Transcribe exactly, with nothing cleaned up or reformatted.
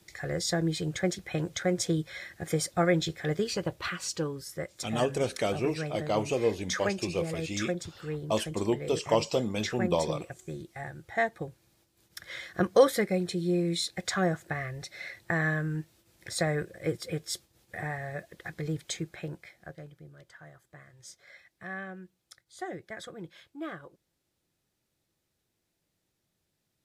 colours. So I'm using twenty pink, twenty of this orangey colour. These are the pastels that... En altres casos, a causa dels impostos a afegir, els productes costen més d'un dòlar. Of the um, purple. I'm also going to use a tie-off band. Um, so it's, it's uh, I believe two pink are going to be my tie-off bands. Um, so that's what we need. Now,